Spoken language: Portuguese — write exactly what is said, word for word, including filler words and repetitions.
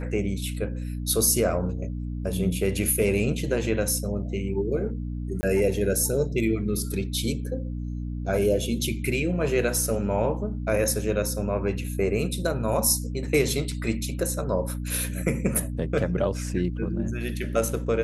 característica social, né? A gente é diferente da geração anterior, e daí a geração anterior nos critica, aí a gente cria uma geração nova, aí essa geração nova é diferente da nossa, e daí a gente critica essa nova. É, até quebrar o ciclo, Às vezes né? a gente passa por